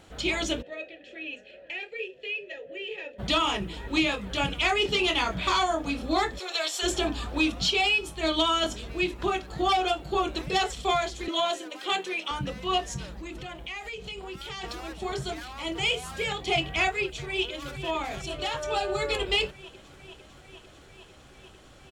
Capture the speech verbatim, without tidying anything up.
Tears of broken trees. Everything that we have done, we have done everything in our power. We've worked through their system. We've changed their laws. We've put, quote unquote, the best forestry laws in the country on the books. We've done everything we can to enforce them, and they still take every tree in the forest. So that's why we're going to make